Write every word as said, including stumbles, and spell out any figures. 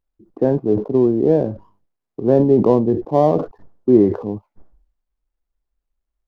gently through the air, landing on the parked vehicle.